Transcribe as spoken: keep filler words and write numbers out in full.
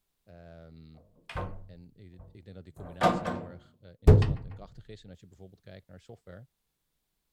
Um, en en ik, ik denk dat die combinatie heel erg uh, interessant en krachtig is. En als je bijvoorbeeld kijkt naar software,